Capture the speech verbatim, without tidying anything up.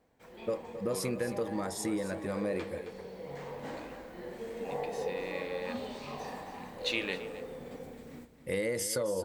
Do- dos intentos más, sí, en Latinoamérica. Tiene que ser Chile. Eso.